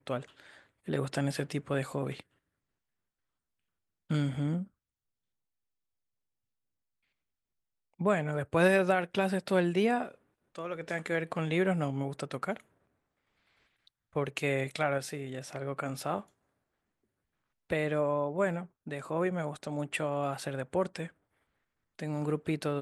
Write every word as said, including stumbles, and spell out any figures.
actual. Le gustan ese tipo de hobby. Ujú. Bueno, después de dar clases todo el día, todo lo que tenga que ver con libros no me gusta tocar, porque claro, sí, ya salgo cansado. Pero bueno, de hobby me gusta mucho hacer deporte. Tengo un grupito